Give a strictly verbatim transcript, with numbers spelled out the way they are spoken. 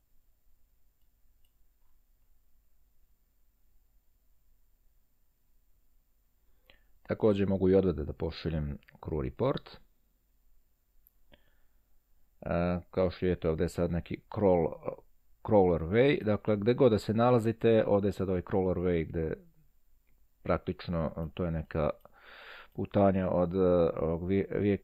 Također mogu i odavde da pošaljem crew report. Kao što vidite, ovdje je sad neki crawl, crawler way, dakle gdje god da se nalazite, ovdje je sad ovaj crawler way gdje praktično to je neka putanja od ovog